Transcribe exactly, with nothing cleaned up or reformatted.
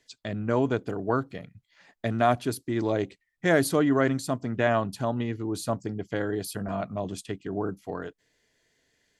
and know that they're working, and not just be like, hey, I saw you writing something down. Tell me if it was something nefarious or not, and I'll just take your word for it.